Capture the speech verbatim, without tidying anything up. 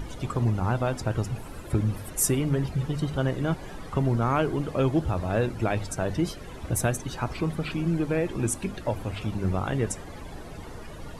die Kommunalwahl zweitausendfünfzehn, wenn ich mich richtig daran erinnere, Kommunal- und Europawahl gleichzeitig. Das heißt, ich habe schon verschieden gewählt und es gibt auch verschiedene Wahlen. Jetzt